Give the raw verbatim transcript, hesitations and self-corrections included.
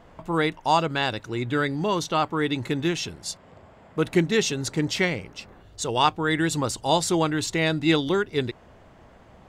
operate automatically during most operating conditions. But conditions can change, so operators must also understand the alert indicator